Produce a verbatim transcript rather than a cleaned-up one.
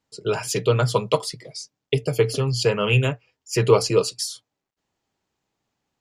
las cetonas son tóxicas. Esta afección se denomina cetoacidosis.